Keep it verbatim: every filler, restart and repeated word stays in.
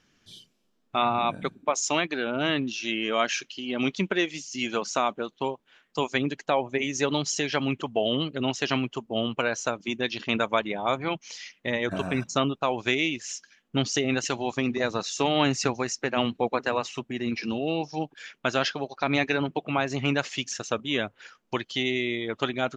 A É. preocupação é grande, eu acho que é muito imprevisível, sabe? Eu tô, tô vendo que talvez eu não seja muito bom, eu não seja muito bom para essa vida de renda variável. É, eu tô Ah, pensando, talvez, não sei ainda se eu vou vender as ações, se eu vou esperar um pouco até elas subirem de novo, mas eu acho que eu vou colocar minha grana um pouco mais em renda fixa, sabia? Porque eu tô ligado